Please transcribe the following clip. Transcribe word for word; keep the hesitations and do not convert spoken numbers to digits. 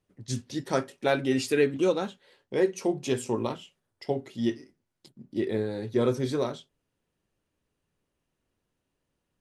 ciddi taktikler geliştirebiliyorlar ve çok cesurlar, çok ye- e, yaratıcılar.